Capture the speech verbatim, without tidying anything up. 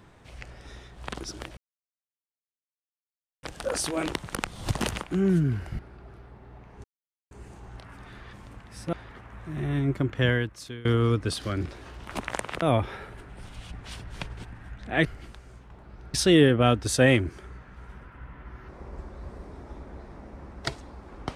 This one. Mm. So, and compare it to this one. Oh, actually about the same.